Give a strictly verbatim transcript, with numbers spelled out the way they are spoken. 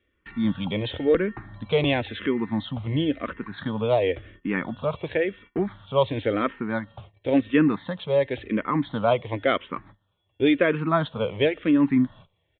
die een vriendin is geworden, de Keniaanse schilder van souvenirachtige schilderijen die hij opdrachten geeft, of, zoals in zijn laatste werk, transgender sekswerkers in de armste wijken van Kaapstad. Wil je tijdens het luisteren werk van Jan zien?